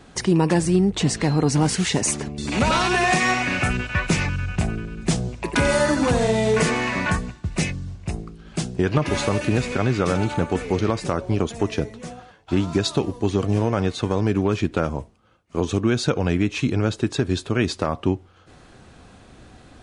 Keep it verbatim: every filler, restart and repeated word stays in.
Magazín Českého rozhlasu šest. Jedna poslankyně strany Zelených nepodpořila státní rozpočet. Její gesto upozornilo na něco velmi důležitého. Rozhoduje se o největší investici v historii státu,